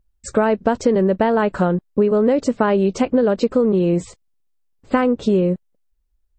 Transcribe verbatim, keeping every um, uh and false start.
subscribe button and the bell icon. We will notify you technological news. Thank you.